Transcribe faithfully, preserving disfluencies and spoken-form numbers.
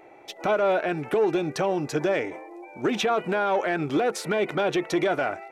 Para and Golden Tone today. Reach out now and let's make magic together.